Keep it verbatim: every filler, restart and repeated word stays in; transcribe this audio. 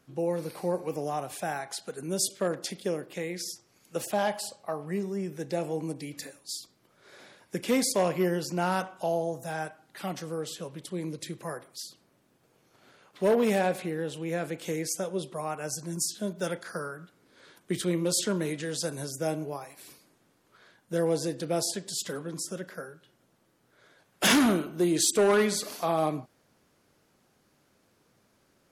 bore the court with a lot of facts, but in this particular case, the facts are really the devil in the details. The case law here is not all that controversial between the two parties. What we have here is we have a case that was brought as an incident that occurred between Mister Majors and his then wife. There was a domestic disturbance that occurred. The stories um,